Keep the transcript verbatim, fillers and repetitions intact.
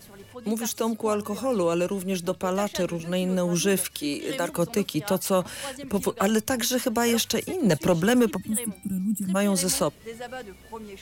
Mówisz, Tomku, o alkoholu, ale również dopalacze, różne inne używki, narkotyki, to co, ale także chyba jeszcze inne problemy, które ludzie mają ze sobą.